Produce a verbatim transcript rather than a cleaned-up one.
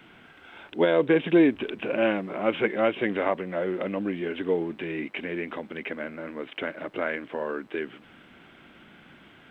Well, basically, um, as, as things are happening now, a number of years ago, the Canadian company came in and was try- applying for the